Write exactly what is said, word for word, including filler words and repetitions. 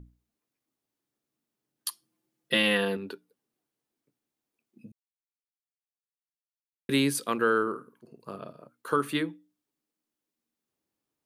and cities under uh, curfew